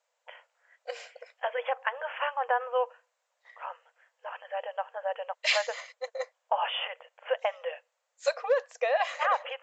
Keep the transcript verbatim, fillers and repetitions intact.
Also ich habe angefangen und dann so, komm, noch eine Seite, noch eine Seite, noch eine Seite. Oh shit, zu Ende. So kurz, gell? Ja, viel